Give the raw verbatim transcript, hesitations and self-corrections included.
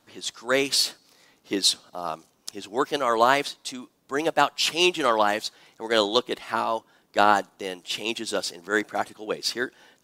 his grace, his, um, his work in our lives to bring about change in our lives. And we're going to look at how God then changes us in very practical ways. Here,